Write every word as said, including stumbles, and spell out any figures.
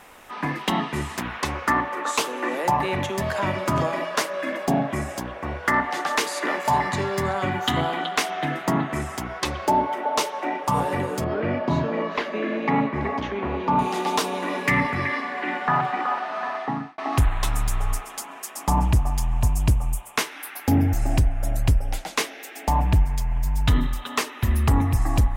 So where did you come from? There's nothing to run from. Where the roots will feed the tree.